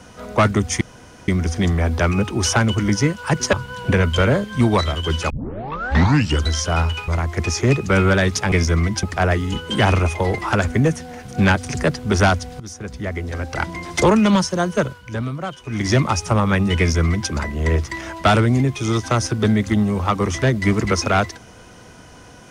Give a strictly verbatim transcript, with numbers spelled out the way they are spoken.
ጓዶቹ ይምርትን የሚያዳምጥ ውሳኔ ሁሉ ጊዜ አጫ እንደነበረ ይወራል ጎጃም ይበዛ በራከተ ሲሄድ በበላይ ጫን ገንዘብ ምንጭ ቃላይ ያረፈው ኃላፊነት እና ጥልቀት ብዛት ብስለት ያገኘ መጣ ጦርን ለማስተዳደር ለመምራት ሁሉ ጊዜም አስተማማኝ የገንዘብ ምንጭ ማግኘት በአርበኝነት ይዞታ ስር በሚገኙ ሀገሮች ላይ ግብር በስርዓት